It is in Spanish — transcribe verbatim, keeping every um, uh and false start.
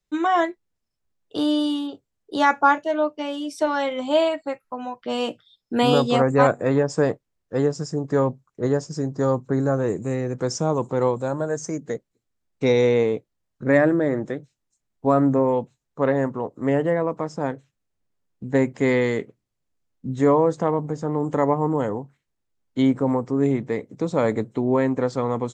mal. Y, y aparte lo que hizo el jefe, como que me No, pero llevó a... ella, ella se, ella se sintió, ella se sintió pila de, de, de pesado, pero déjame decirte que realmente cuando, por ejemplo, me ha llegado a pasar de que yo estaba empezando un trabajo nuevo y como tú dijiste, tú sabes que tú entras a una